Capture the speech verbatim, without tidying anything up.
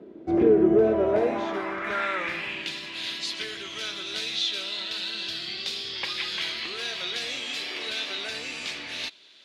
Spirit of revelation. Spirit of revelation. Revelate, revelate.